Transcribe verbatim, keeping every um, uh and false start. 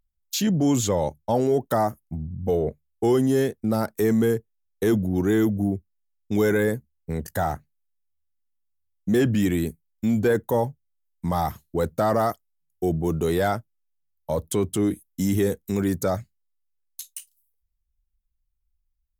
Chibụzọ Onwuka bụ onye na-eme egwuregwu nwere nkà, mebiri ndekọ ma wetara obodo ya ọtụtụ ihe nrite.